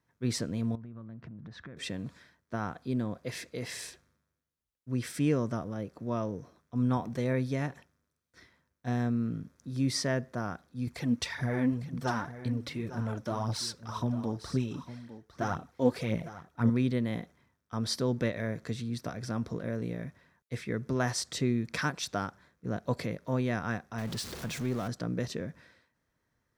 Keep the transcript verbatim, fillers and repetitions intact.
recently, and we'll leave a link in the description, that, you know, if if we feel that, like, well, I'm not there yet, um, you said that you can turn that into an ardas, a humble plea, that, okay, I'm reading it, I'm still bitter, because you used that example earlier. If you're blessed to catch that, be like, okay, oh yeah, I, I just I just realized I'm bitter.